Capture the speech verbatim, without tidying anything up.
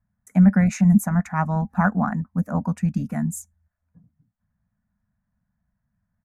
Immigration and Summer Travel, Part one with Ogletree Deakins.